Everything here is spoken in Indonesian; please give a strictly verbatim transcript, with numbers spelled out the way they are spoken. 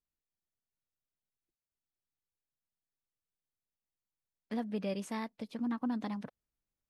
Lebih dari satu, cuman aku nonton yang pertama.